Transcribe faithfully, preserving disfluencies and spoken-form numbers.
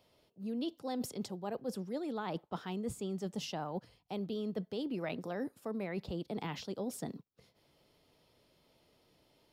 unique glimpse into what it was really like behind the scenes of the show and being the baby wrangler for Mary-Kate and Ashley Olsen.